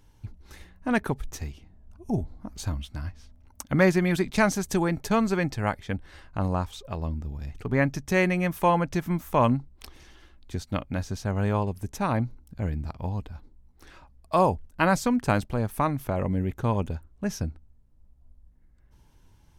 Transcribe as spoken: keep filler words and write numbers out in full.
And a cup of tea. Oh, that sounds nice. Amazing music, chances to win, tons of interaction and laughs along the way. It'll be entertaining, informative and fun, just not necessarily all of the time or in that order. Oh, and I sometimes play a fanfare on my recorder. Listen.